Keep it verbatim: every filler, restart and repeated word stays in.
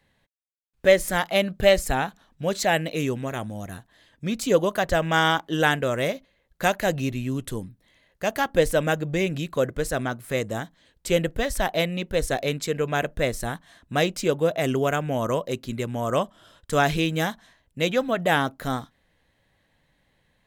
Pesa en pesa mochan e yo moro amora, mitiyogo kata ma landore kaka gir yuto. Kaka pesa mag bengi kod pesa mag fedha, tiend pesa en ni pesa en chenro mar pesa ma itiyogo e alwora moro e kinde moro, to ahinya ne jomodak